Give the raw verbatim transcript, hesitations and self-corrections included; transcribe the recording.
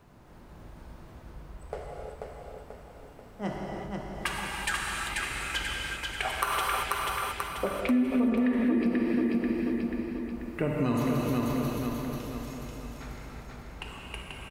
Don't move, don't move.